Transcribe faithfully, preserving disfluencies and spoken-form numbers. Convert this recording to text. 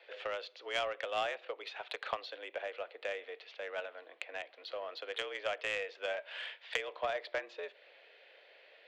For us, we are a Goliath, but we have to constantly behave like a David to stay relevant and connect and so on. So they do all these ideas that feel quite expensive.